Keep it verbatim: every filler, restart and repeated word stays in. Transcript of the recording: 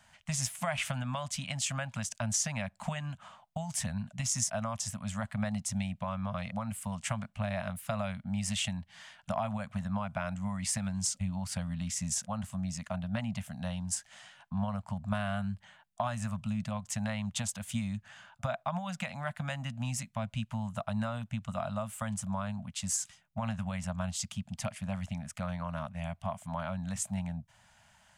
This is fresh from the multi-instrumentalist and singer Quinn Alton. This is an artist that was recommended to me by my wonderful trumpet player and fellow musician that I work with in my band, Rory Simmons, who also releases wonderful music under many different names. Monocled Man, Eyes of a Blue Dog, to name just a few. But I'm always getting recommended music by people that I know, people that I love, friends of mine, which is one of the ways I manage to keep in touch with everything that's going on out there, apart from my own listening and